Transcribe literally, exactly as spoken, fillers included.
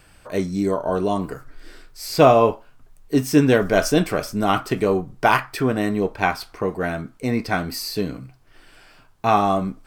a year or longer. So it's in their best interest not to go back to an annual pass program anytime soon. Um,